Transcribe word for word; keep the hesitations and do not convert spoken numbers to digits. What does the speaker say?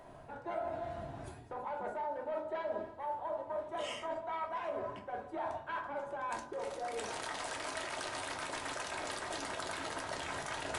សូមឲ្យប្រសងនិមន្តចេញបងប្អូននិមន្តចេញសូមតដៃទៅជាអហិង្សាជោគជ័យ